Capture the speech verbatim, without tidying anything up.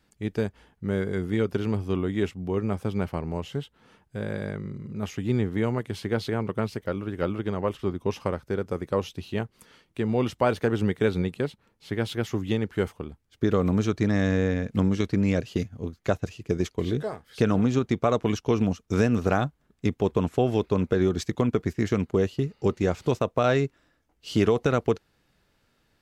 είτε με δύο-τρεις μεθοδολογίες που μπορεί να θες να εφαρμόσεις, ε, να σου γίνει βίωμα και σιγά σιγά να το κάνεις και καλύτερο και καλύτερο και να βάλεις και το δικό σου χαρακτήρα, τα δικά σου στοιχεία. Και μόλις πάρεις κάποιες μικρές νίκες, σιγά σιγά σου βγαίνει πιο εύκολα. Σπύρο, νομίζω ότι είναι, νομίζω ότι είναι η αρχή. Κάθε αρχή και δύσκολη. Φυσικά, φυσικά. Και νομίζω ότι πάρα πολλοί κόσμος δεν δρά υπό τον φόβο των περιοριστικών πεποιθήσεων που έχει, ότι αυτό θα πάει χειρότερα από